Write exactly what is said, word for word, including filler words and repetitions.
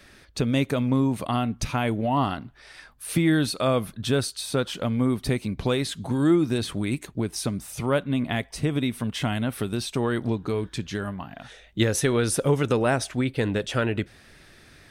to make a move on Taiwan. Fears of just such a move taking place grew this week with some threatening activity from China. For this story, we'll go to Jeremiah. Yes, it was over the last weekend that China de-